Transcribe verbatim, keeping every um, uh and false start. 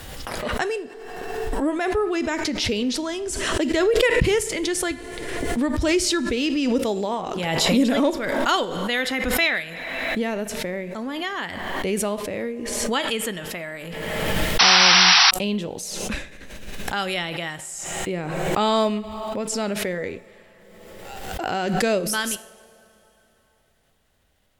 I mean, remember way back to changelings? Like, they would get pissed and just, like, replace your baby with a log. Yeah, changelings you know? were... Oh, they're a type of fairy. Yeah, that's a fairy. Oh, my God. They's all fairies. What isn't a fairy? Um, angels. Oh, yeah, I guess. Yeah. Um, what's not a fairy? Uh, ghosts. Mummy.